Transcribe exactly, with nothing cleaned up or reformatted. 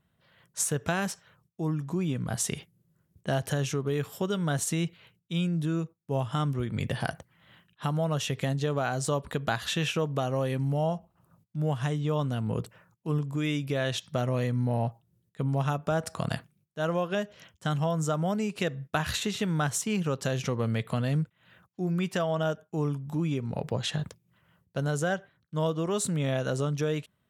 سپس الگوی مسیح. در تجربه خود مسیح این دو با هم روی می‌دهد. همانا شکنجه و عذاب که بخشش را برای ما مهیا نمود، الگویی گشت برای ما که محبت کنه. در واقع تنها زمانی که بخشش مسیح را تجربه می‌کنیم او می‌تواند الگوی ما باشد. به نظر نادرست می‌آید از آن جایی